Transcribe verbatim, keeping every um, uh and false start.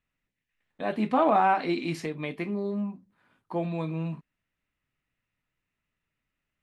La tipa va y, y se mete en un, como en un